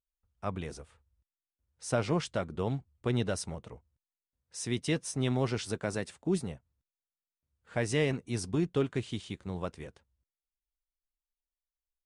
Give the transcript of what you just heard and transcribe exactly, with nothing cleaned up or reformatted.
Облезов. Сожжешь так дом по недосмотру. Светец не можешь заказать в кузне? Хозяин избы только хихикнул в ответ.